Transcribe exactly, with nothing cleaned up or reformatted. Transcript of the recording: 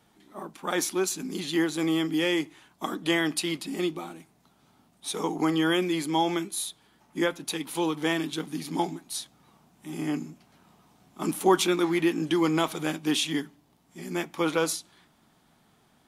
are priceless, and these years in the N B A aren't guaranteed to anybody. So when you're in these moments, you have to take full advantage of these moments. And unfortunately, we didn't do enough of that this year. And that put us